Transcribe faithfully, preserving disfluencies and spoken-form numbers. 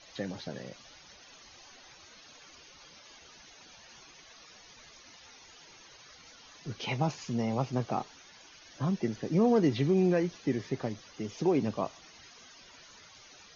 ちゃいましたね。受けますね。まずなんか、なんていうんですか、今まで自分が生きてる世界ってすごいなんか、